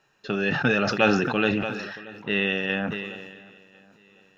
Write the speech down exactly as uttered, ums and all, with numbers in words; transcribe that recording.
de, de las clases de colegio. Eh,